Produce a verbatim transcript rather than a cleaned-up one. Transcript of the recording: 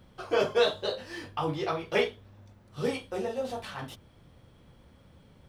เอางี้เอางี้เฮ้ยเฮ้ยเอ้ยแล้วเรื่องสถานที่